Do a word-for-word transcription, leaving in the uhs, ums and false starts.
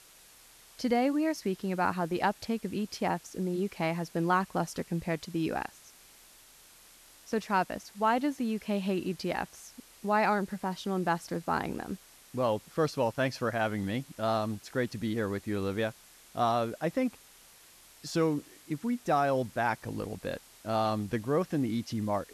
Today we are speaking about how the uptake of E T Fs in the U K has been lackluster compared to the U S. So Travis, why does the U K hate E T Fs? Why aren't professional investors buying them? Well, first of all, thanks for having me. Um, it's great to be here with you, Olivia. Uh, I think, so if we dial back a little bit, um, the growth in the E T mar-